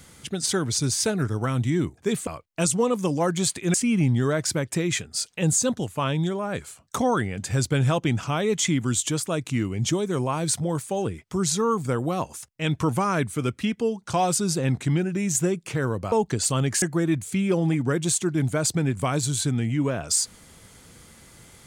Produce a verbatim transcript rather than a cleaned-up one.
services centered around you. They found as one of the largest in exceeding your expectations and simplifying your life. Corient has been helping high achievers just like you enjoy their lives more fully, preserve their wealth, and provide for the people, causes, and communities they care about. Focus on integrated fee-only registered investment advisors in the U S